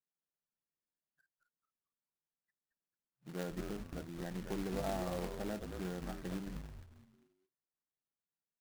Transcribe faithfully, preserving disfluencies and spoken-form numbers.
ده دي قصة دي، يعني كل بقى بلد محتاجين.